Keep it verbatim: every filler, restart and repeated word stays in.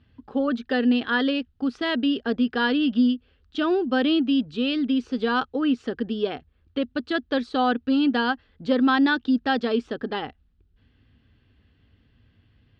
खोज करने आह्‌ले कुसै बी अधिकारी गी च'ऊं ब'रें दी जेल दी स'जा होई सकदी ऐ ते पच्हत्तर सौ रपेंऽ दा जर्माना कीता जाई सकदा ऐ।